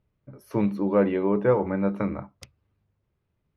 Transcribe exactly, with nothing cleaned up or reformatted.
Zuntz ugari egotea gomendatzen da.